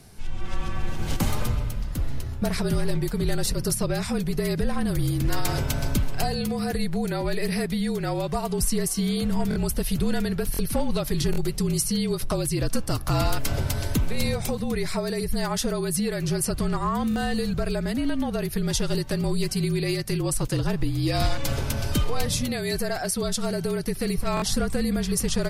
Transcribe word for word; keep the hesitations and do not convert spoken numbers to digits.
مرحبا واهلا بكم الى نشرة الصباح، والبداية بالعناوين. المهربون والإرهابيون وبعض السياسيين هم المستفيدون من بث الفوضى في الجنوب التونسي وفق وزيرة الطاقة. بحضور حوالي اثني عشر وزيرا جلسة عامة للبرلمان للنظر في المشاغل التنموية لولايات الوسط الغربي. والشناوي يترأس أشغال دورة الثالثة عشرة لمجلس شركة